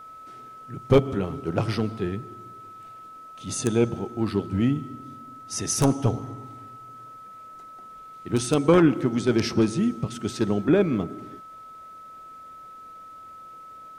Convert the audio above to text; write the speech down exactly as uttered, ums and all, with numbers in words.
Le peuple de l'Argentais, qui célèbre aujourd'hui ses cent ans. Et le symbole que vous avez choisi, parce que c'est l'emblème